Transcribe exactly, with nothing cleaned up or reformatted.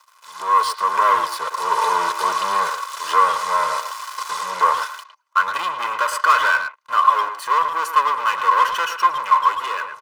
доставляються одні вже на нулях. Андрій Бінда скаже, на аукціон виставив найдорожче, що в нього є.